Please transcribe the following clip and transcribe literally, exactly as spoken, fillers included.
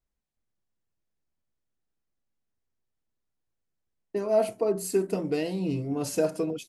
Eu acho que pode ser também uma certa